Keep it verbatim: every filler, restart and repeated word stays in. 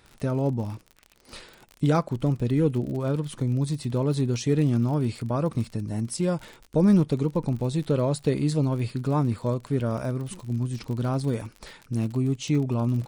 te Loboa. Iako u tom periodu u europskoj muzici dolazi do širenja novih baroknih tendencija, pomenuta grupa kompozitora ostaje izvan ovih glavnih okvira europskog muzičkog razvoja, negujući uglavnom